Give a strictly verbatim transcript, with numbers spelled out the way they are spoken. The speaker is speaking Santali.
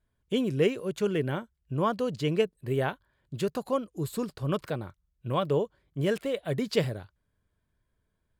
ᱤᱧ ᱞᱟᱹᱭ ᱚᱪᱚ ᱞᱮᱱᱟ ᱱᱚᱶᱟ ᱫᱚ ᱡᱮᱜᱮᱫ ᱨᱮᱭᱟᱜ ᱡᱚᱛᱚᱠᱷᱚᱱ ᱩᱥᱩᱞ ᱛᱷᱚᱱᱚᱛ ᱠᱟᱱᱟ ᱾ ᱱᱚᱶᱟ ᱫᱚ ᱧᱮᱞᱛᱮ ᱟᱹᱰᱤ ᱪᱮᱦᱨᱟ !